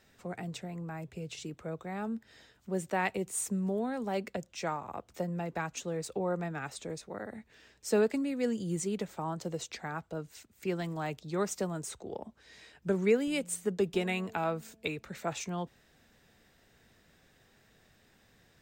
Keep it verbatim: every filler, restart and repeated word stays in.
for entering my PhD program was that it's more like a job than my bachelor's or my master's were. So it can be really easy to fall into this trap of feeling like you're still in school, but really it's the beginning of a professional